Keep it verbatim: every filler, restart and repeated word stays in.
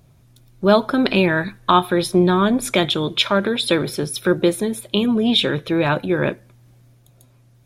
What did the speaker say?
Welcome Air offers non-scheduled charter services for business and leisure throughout Europe.